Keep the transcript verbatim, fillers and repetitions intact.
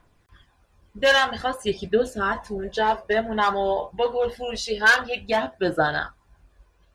دلم میخواست یکی دو ساعت تو اون جو بمونم و با گل فروشی هم یه گپ بزنم.